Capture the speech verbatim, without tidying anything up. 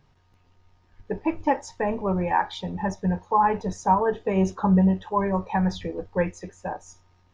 The Pictet-Spengler reaction has been applied to solid-phase combinatorial chemistry with great success.